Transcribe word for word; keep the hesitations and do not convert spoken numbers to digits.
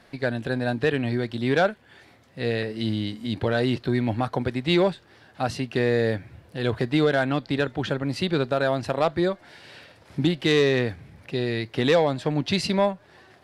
en el tren delantero y nos iba a equilibrar eh, y, y por ahí estuvimos más competitivos, así que el objetivo era no tirar puya al principio, tratar de avanzar rápido. Vi que, que, que Leo avanzó muchísimo,